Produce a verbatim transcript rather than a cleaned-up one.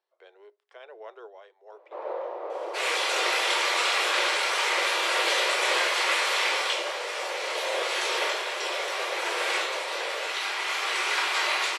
And we kind of wonder why more people